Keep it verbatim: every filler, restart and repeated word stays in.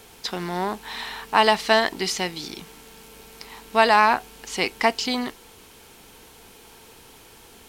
à la fin de sa vie. Voilà, c'est Kathleen